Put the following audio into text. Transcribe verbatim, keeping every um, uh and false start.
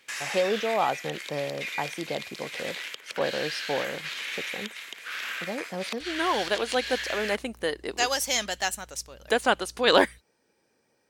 Uh, Haley Joel Osment, the I See Dead People kid. Spoilers for Sixth Sense. Right? That was him? No, that was like the... T- I mean, I think that it was... That was him, but that's not the spoiler. That's not the spoiler.